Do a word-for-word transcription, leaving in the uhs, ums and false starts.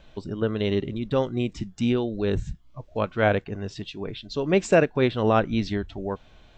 eliminated, and you don't need to deal with a quadratic in this situation. So it makes that equation a lot easier to work with.